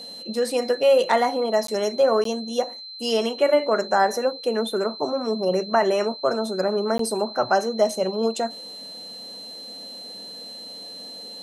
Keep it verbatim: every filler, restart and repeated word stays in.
Yo siento que a las generaciones de hoy en día tienen que recordárselos que nosotros como mujeres valemos por nosotras mismas y somos capaces de hacer muchas